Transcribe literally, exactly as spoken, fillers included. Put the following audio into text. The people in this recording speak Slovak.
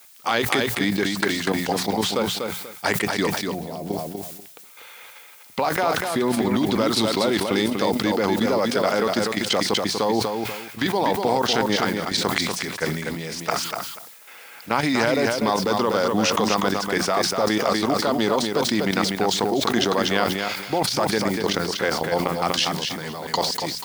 Aj keď prídeš s krížom po funuse, aj keď ti odtiaľ hlavu. Plagát k filmu Ľud versus Larry Flint o príbehu vydavateľa erotických časopisov vyvolal pohoršenie aj na vysokých cirkevných miestach. Nahý herec mal bedrové rúško z americkej zástavy a s rukami rozpetými na spôsob ukrižovania bol vsadený do ženského lona nadživotnej veľkosti.